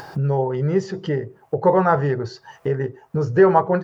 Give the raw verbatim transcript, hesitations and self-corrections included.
no início, que o coronavírus ele nos deu uma condição